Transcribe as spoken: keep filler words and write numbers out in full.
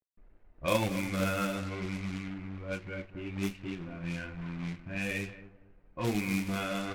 Om Vajrakini Kilayam Hey Om